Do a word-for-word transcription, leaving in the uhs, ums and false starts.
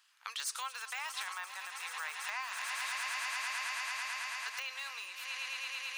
I'm just going to the bathroom. I'm going to be right back. But they knew me.